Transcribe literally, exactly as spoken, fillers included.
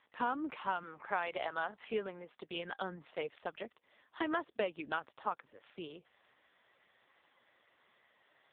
"Come, come," cried Emma, feeling this to be an unsafe subject. "I must beg you not to talk of the sea."